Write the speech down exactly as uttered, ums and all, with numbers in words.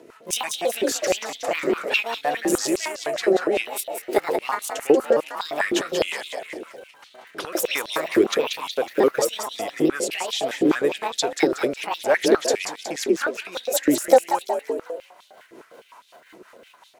Judges extremely proud of having consistent careers for the past twenty-five years. Closely aligned with judges that focus on the administration and management of building transactions activities throughout history.